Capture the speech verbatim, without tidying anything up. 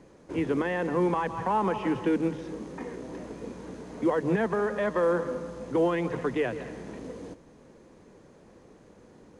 He's a man whom I promise you, students, you are never, ever going to forget.